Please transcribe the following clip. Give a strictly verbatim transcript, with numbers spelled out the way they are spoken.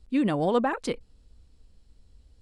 You know all about it.